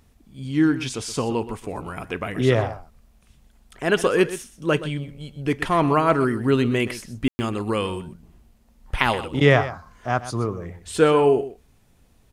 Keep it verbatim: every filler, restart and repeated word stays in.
you're just a solo performer out there by yourself. Yeah. And it's it's like you, you the camaraderie really makes being on the road palatable. Yeah, absolutely. So